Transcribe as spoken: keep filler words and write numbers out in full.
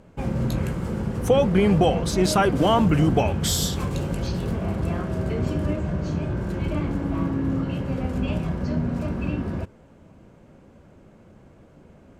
Four green balls inside one blue box.